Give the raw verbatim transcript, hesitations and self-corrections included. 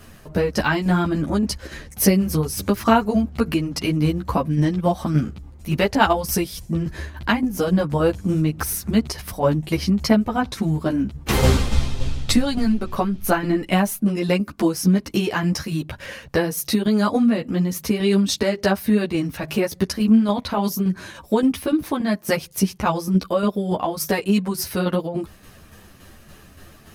doppelte Einnahmen und Zensusbefragung beginnt in den kommenden Wochen. Die Wetteraussichten: ein Sonne-Wolken-Mix mit freundlichen Temperaturen. Thüringen bekommt seinen ersten Gelenkbus mit E-Antrieb. Das Thüringer Umweltministerium stellt dafür den Verkehrsbetrieben Nordhausen rund fünfhundertsechzigtausend Euro aus der E-Bus-Förderung